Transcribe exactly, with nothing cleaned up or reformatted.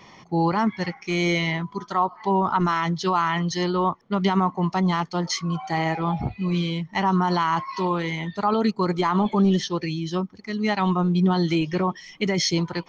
ancora, perché purtroppo a maggio Angelo lo abbiamo accompagnato al cimitero. Lui era malato, e, però lo ricordiamo con il sorriso, perché lui era un bambino allegro ed è sempre